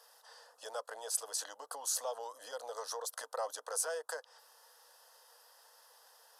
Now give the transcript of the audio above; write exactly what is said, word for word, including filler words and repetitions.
Яна прынесла Васілю Быкаву славу вернага жорсткай праўдзе празаіка